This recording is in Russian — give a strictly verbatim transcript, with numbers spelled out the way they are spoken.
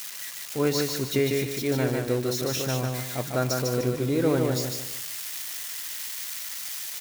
Поиск путей эффективного и долгосрочного афганского регулирования